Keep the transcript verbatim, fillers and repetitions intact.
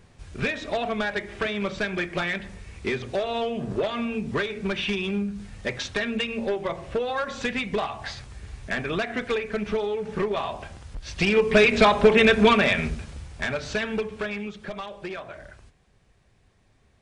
This automatic frame assembly plant is all one great machine extending over four city blocks and electrically controlled throughout. Steel plates are put in at one end and assembled frames come out the other.